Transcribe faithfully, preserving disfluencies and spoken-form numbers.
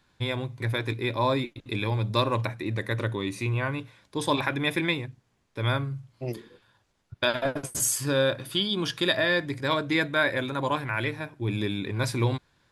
هي ممكن كفاءة ال إيه آي اللي هو متدرب تحت ايد دكاترة كويسين يعني توصل لحد مية في المية. تمام. مم. بس آه، في مشكلة قد كده هو ديت بقى اللي انا براهن عليها، واللي ال- الناس اللي هم